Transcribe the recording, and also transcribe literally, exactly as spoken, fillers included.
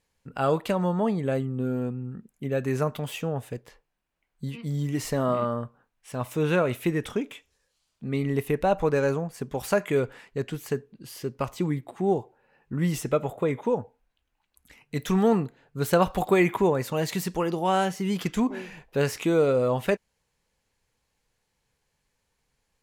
À aucun moment il a une, euh, il a des intentions en fait. Il, il c'est un, c'est un faiseur. Il fait des trucs, mais il les fait pas pour des raisons. C'est pour ça que il y a toute cette, cette partie où il court. Lui, il sait pas pourquoi il court. Et tout le monde veut savoir pourquoi il court. Ils sont là, est-ce que c'est pour les droits civiques et tout, oui. Parce que euh, en fait.